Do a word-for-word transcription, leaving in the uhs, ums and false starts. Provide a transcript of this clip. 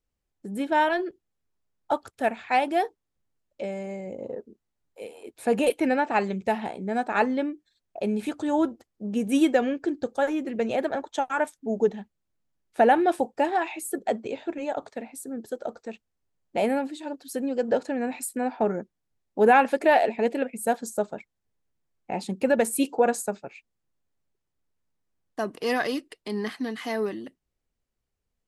بس دي فعلا اكتر حاجة آه، آه، اتفاجئت ان انا اتعلمتها، ان انا اتعلم ان في قيود جديدة ممكن تقيد البني ادم انا ما كنتش اعرف بوجودها. فلما افكها احس بقد ايه حرية اكتر، احس بانبساط اكتر، لان انا مفيش حاجة بتبسطني بجد اكتر من ان انا احس ان انا حرة. وده على فكرة الحاجات اللي بحسها في السفر، عشان كده بسيك ورا السفر. طب ايه رأيك ان احنا نحاول